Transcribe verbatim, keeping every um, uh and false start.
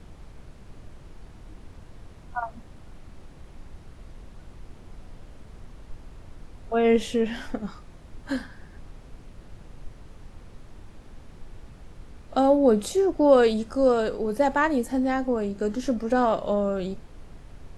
我也是。呃，我去过一个，我在巴黎参加过一个，就是不知道，呃，一